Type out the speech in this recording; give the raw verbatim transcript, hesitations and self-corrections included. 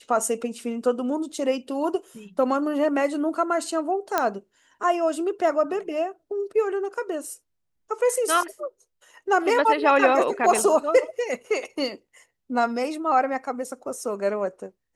passei pente fino em todo mundo, tirei tudo, Sim. tomando os remédios, nunca mais tinha voltado. Aí hoje me pego a beber com um piolho na cabeça. Eu falei assim, Nossa, na e mesma hora você já minha olhou cabeça o cabelo coçou. todo? Na mesma hora minha cabeça coçou, garota.